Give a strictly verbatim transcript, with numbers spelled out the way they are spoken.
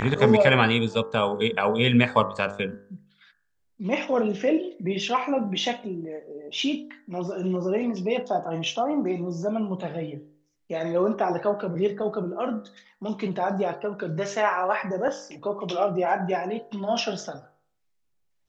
الفيديو كان بيتكلم هو عن ايه بالظبط، او ايه او ايه المحور بتاع الفيلم؟ محور الفيلم بيشرح لك بشكل شيك نظ- النظريه النسبيه بتاعت اينشتاين بان الزمن متغير. يعني لو انت على كوكب غير كوكب الارض، ممكن تعدي على الكوكب ده ساعه واحده بس، وكوكب الارض يعدي عليه اتناشر سنه.